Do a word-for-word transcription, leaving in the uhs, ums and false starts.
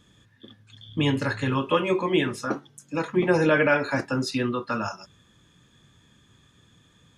Mientras que el otoño comienza, las ruinas de la granja están siendo taladas.